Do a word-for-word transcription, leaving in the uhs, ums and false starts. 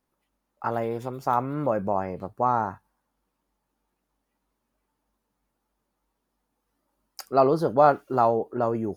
อะไรซ้ำๆบ่อยๆแบบว่าเรารู้สึกว่าเราเราอยู่